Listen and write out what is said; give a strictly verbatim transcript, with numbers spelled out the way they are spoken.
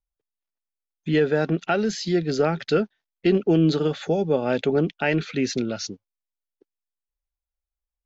Wir werden alles hier Gesagte in unsere Vorbereitungen einfließen lassen.